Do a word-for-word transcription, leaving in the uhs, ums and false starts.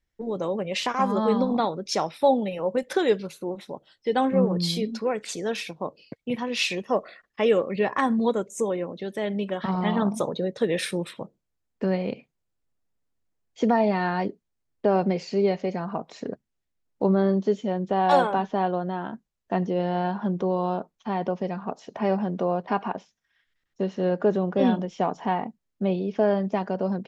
路的，我感觉沙子会弄到我的脚缝里，我会特别不舒服。所以当时我去土耳其的时候，因为它是石头，还有我觉得按摩的作用，就在那个海滩上走就会特别舒服。对，西班牙的美食也非常好吃。我们之前在巴嗯，塞罗那，感觉很多菜都非常好吃，它有很多 tapas，就是各种各样的嗯。小菜，每一份价格都很